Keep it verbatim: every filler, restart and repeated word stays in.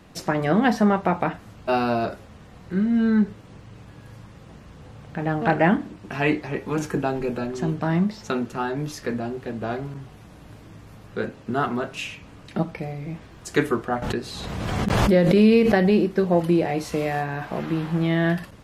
Spanyol nggak sama papa? Uh, hmm. Kadang-kadang. Hari, hari, what's kadang-kadang? Sometimes. Sometimes, kadang-kadang. But not much. Okay. It's good for practice. Jadi tadi itu hobi Aisyah, hobinya